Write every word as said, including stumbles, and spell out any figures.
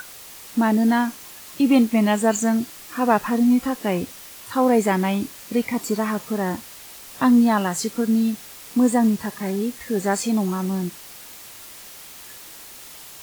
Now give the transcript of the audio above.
मानोना इभेन्ट मेनेजारजों हाबाफारिनि थाखाय सावरायजानाय रैखाथि राहाफोरा आंनि आलासिफोरनि मोजांनि थाखाय थोजासे नङामोन।